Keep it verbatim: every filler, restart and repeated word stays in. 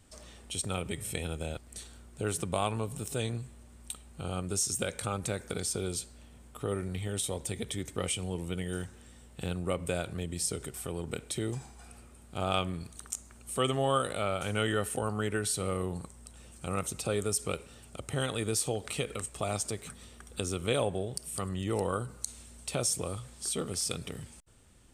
Just not a big fan of that. There's the bottom of the thing. Um, this is that contact that I said is corroded in here, so I'll take a toothbrush and a little vinegar and rub that and maybe soak it for a little bit too. Um, furthermore, uh, I know you're a forum reader, so I don't have to tell you this, but apparently this whole kit of plastic is available from your Tesla service center.